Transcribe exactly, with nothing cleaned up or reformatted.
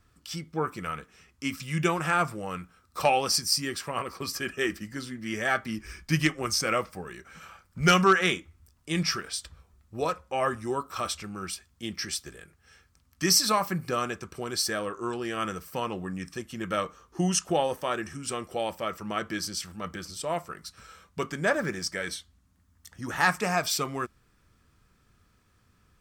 keep working on it. If you don't have one, call us at C X Chronicles today because we'd be happy to get one set up for you. Number eight, interest. What are your customers interested in? This is often done at the point of sale or early on in the funnel when you're thinking about who's qualified and who's unqualified for my business or for my business offerings. But the net of it is, guys, you have to have somewhere